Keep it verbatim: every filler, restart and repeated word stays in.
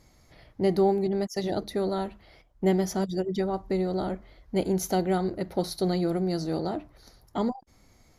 Ne doğum günü mesajı atıyorlar, ne mesajlara cevap veriyorlar, ne Instagram e, postuna yorum yazıyorlar. Ama